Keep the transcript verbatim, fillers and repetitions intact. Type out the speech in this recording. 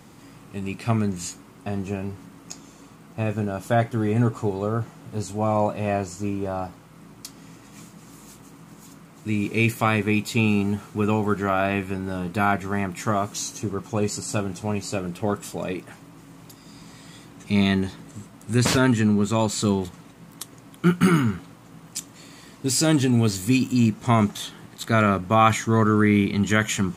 in the Cummins engine, having a factory intercooler, as well as the uh, the A five eighteen with overdrive and the Dodge Ram trucks to replace the seven twenty-seven TorqueFlite. And this engine was also this engine was V E pumped. It's got a Bosch rotary injection